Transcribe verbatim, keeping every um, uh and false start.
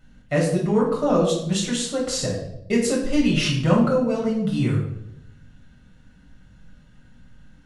As the door closed, Mister Slick said, "It's a pity she don't go well in gear."